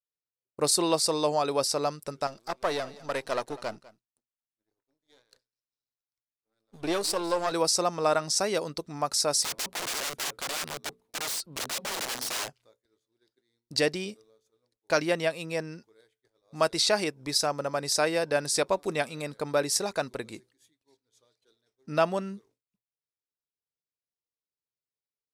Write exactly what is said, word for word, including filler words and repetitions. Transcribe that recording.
Rasulullah Shallallahu Alaihi Wasallam tentang apa yang mereka lakukan. Beliau Shallallahu Alaihi Wasallam melarang saya untuk memaksa siapapun untuk terus bergabung dengan saya. Jadi, kalian yang ingin mati syahid bisa menemani saya, dan siapapun yang ingin kembali silahkan pergi. Namun,